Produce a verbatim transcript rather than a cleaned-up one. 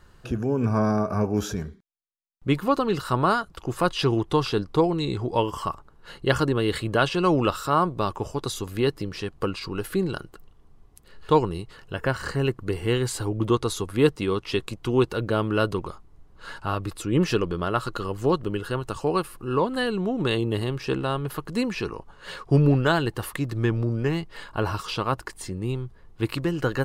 כיוון הרוסים. בעקבות המלחמה, תקופת שירותו של טורני הוארכה. יחד עם היחידה שלו הוא לחם בכוחות הסובייטים שפלשו לפינלנד. טורני לקח חלק בהרס האוגדות הסובייטיות שכיתרו את אגם לדוגה. הביצועים שלו במהלך הקרבות במלחמת החורף לא נעלמו מעיניהם של המפקדים שלו. הוא מונה לתפקיד ממונה על הכשרת קצינים וקיבל דרגת